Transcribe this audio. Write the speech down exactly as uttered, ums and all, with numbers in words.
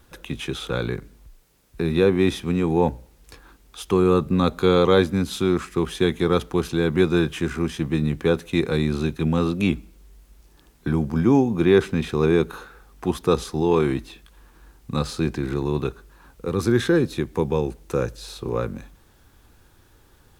чесали. Я весь в него. С той, однако, разницей, что всякий раз после обеда чешу себе не пятки, а язык и мозги. Люблю, грешный человек, пустословить на сытый желудок. Разрешайте поболтать с вами?